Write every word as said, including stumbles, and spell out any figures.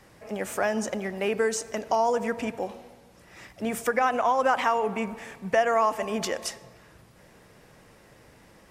and your friends and your neighbors and all of your people. And you've forgotten all about how it would be better off in Egypt.